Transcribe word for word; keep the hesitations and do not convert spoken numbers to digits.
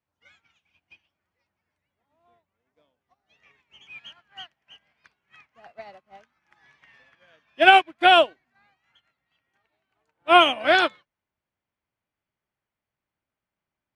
Red, okay? Get open, go! Oh, yeah!